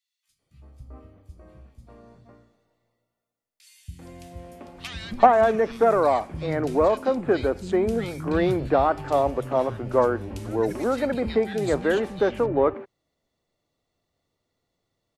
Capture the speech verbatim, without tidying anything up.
Hi, I'm Nick Federoff, and welcome to the Things Green dot com Botanical Gardens, where we're going to be taking a very special look